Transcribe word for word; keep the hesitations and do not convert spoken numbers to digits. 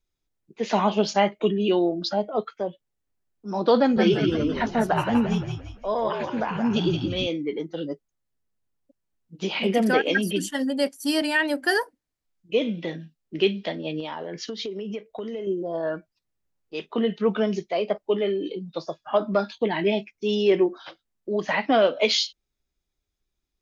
تسعة عشر ساعات كل يوم، ساعات اكتر. الموضوع ده مضايقني، يعني حاسه بقى عندي اه حاسه بقى عندي ادمان للانترنت. دي حاجه انت بتقعدي على مضايقاني جدا السوشيال ميديا كتير يعني وكده؟ جدا جدا. يعني على السوشيال ميديا بكل ال يعني بكل البروجرامز بتاعتها، بكل المتصفحات بدخل عليها كتير و... وساعات ما ببقاش